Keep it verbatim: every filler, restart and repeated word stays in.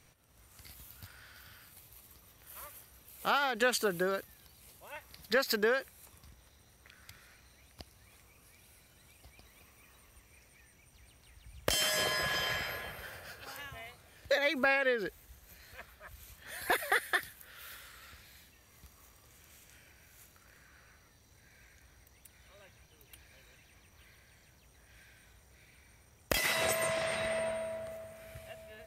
Ah, just to do it. What? Just to do it. Wow. It ain't bad, is it? That's good.